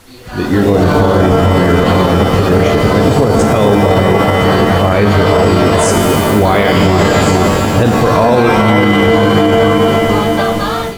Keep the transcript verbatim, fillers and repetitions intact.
that you're going to find your entrepreneurship. I just want to tell my advisor audience why I'm doing this. And for all of you